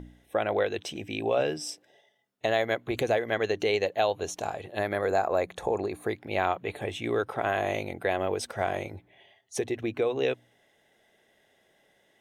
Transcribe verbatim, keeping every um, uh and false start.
in front of where the T V was. And I remember, because I remember the day that Elvis died. And I remember that like totally freaked me out because you were crying and Grandma was crying. So did we go live?